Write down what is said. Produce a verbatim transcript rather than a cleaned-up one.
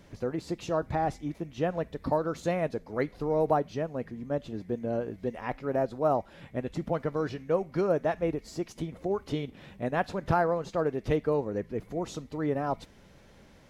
thirty-six-yard pass, Ethan Genlick to Carter Sands. A great throw by Genlick, who you mentioned has been uh, has been accurate as well. And the two-point conversion, no good. That made it sixteen fourteen, and that's when Tyrone started to take over. They, they forced some three and outs.